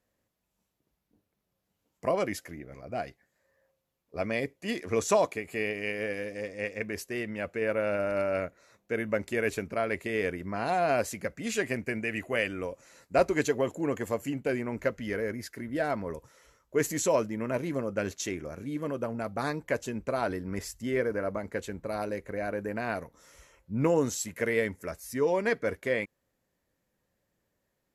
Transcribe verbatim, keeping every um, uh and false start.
Prova a riscriverla, dai. La metti, lo so che, che è, è bestemmia per, uh, per il banchiere centrale che eri, ma si capisce che intendevi quello. Dato che c'è qualcuno che fa finta di non capire, riscriviamolo. Questi soldi non arrivano dal cielo, arrivano da una banca centrale. Il mestiere della banca centrale è creare denaro. Non si crea inflazione perché